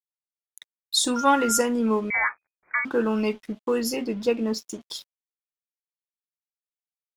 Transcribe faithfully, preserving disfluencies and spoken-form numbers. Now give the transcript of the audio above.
Souvent les animaux meurent sans que l'on ait pu poser de diagnostic.